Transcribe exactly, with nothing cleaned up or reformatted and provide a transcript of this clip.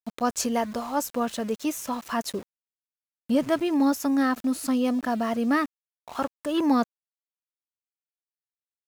म पछिल्ला दस वर्षदेखि सफा छु, यद्यपि मसँग आफ्नो संयमका बारेमा अर्कै मत छ।